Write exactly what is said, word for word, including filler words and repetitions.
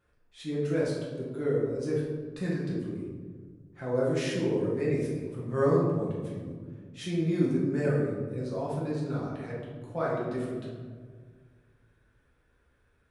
She addressed the girl as if tentatively. However sure of anything from her own point of view, she knew that Marion, as often as not, had quite a different.